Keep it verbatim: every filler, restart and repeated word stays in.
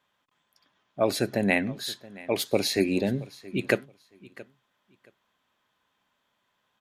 Els atenencs els perseguiren i capturaren.